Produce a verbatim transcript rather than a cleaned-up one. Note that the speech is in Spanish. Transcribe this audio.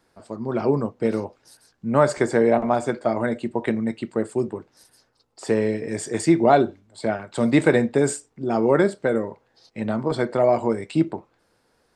la Fórmula uno, pero no es que se vea más el trabajo en equipo que en un equipo de fútbol. Se, es, es igual, o sea, son diferentes labores, pero en ambos hay trabajo de equipo.